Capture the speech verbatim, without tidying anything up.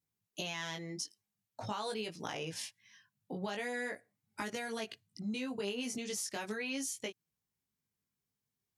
and quality of life, what are, are there like new ways, new discoveries that